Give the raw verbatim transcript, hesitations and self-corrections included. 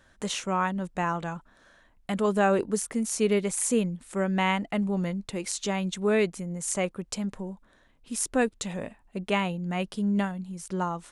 the shrine of Balder, and although it was considered a sin for a man and woman to exchange words in this sacred temple, he spoke to her, again making known his love.